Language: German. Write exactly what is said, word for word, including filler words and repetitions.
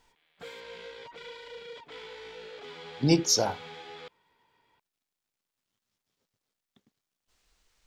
Nizza